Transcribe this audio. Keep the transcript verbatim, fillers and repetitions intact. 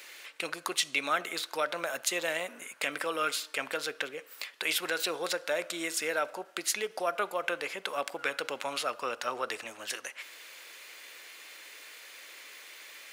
क्योंकि कुछ डिमांड इस क्वार्टर में अच्छे रहे हैं केमिकल और केमिकल सेक्टर के, तो इस वजह से हो सकता है कि ये शेयर आपको पिछले क्वार्टर क्वार्टर देखे तो आपको बेहतर परफॉर्मेंस आपको रहता हुआ देखने को मिल सकता है।